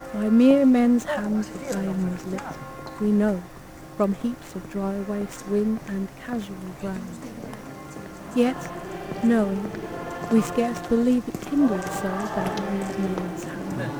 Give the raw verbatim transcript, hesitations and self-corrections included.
By mere men's hands the flame was lit, we know, from heaps of dry waste wind and casual ground. Yet, knowing, we scarce believe it kindled so by any man's hand.